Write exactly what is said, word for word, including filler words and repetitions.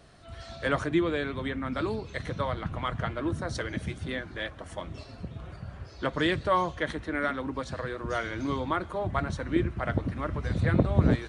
El objetivo del Gobierno andaluz es que todas las comarcas andaluzas se beneficien de estos fondos. Los proyectos que gestionarán los grupos de desarrollo rural en el nuevo marco van a servir para continuar potenciando la